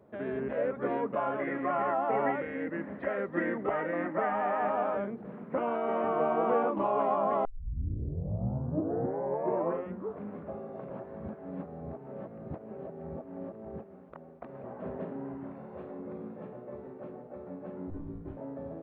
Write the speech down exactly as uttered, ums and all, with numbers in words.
Everybody runs, everybody runs, come on.